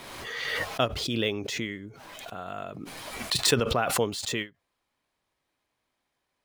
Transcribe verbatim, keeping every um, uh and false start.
appealing to um, to the platforms to